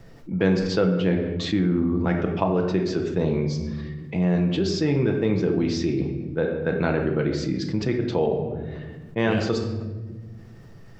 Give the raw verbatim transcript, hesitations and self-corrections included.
been subject to like the politics of things, and just seeing the things that we see that, that not everybody sees can take a toll. And so